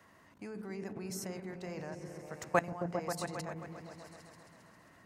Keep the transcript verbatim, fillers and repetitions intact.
You agree that we save your data for twenty-one days to detect.